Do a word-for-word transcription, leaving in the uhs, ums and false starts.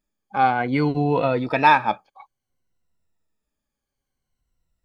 อ่าอยู่เอ่อยูกันดาครับ